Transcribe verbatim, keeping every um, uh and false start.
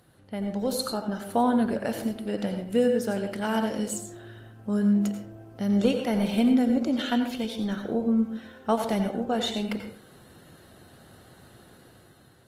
dein Brustkorb nach vorne geöffnet wird, deine Wirbelsäule gerade ist und dann leg deine Hände mit den Handflächen nach oben auf deine Oberschenkel